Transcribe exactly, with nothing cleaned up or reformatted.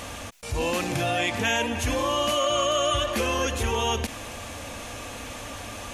Hồn người khen Chúa, cứu Chúa.